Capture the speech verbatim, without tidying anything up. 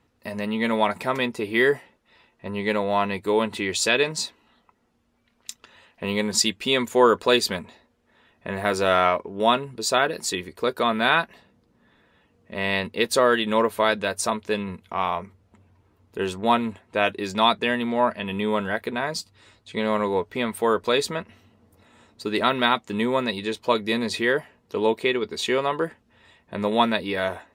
And then you're going to want to come into here, and you're going to want to go into your settings, and you're going to see P M four replacement, and it has a one beside it. So if you click on that, and it's already notified that something, um, there's one that is not there anymore and a new one recognized. So you're going to want to go P M four replacement. So the unmapped, the new one that you just plugged in is here. They're located with the serial number, and the one that you uh,